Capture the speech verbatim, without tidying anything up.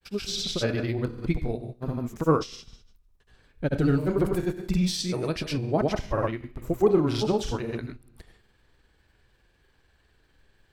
Society where the people come first. At the November fifth D C election watch party, before the results were in,